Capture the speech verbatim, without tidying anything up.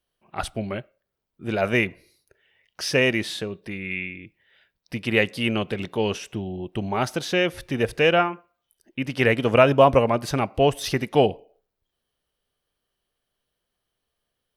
ας πούμε. Δηλαδή, ξέρεις ότι την Κυριακή είναι ο τελικός του, του MasterChef, τη Δευτέρα ή την Κυριακή το βράδυ μπορεί να προγραμματίσεις ένα post σχετικό.